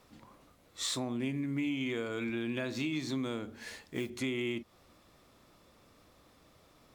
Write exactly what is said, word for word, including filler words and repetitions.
Son ennemi, euh, le nazisme, était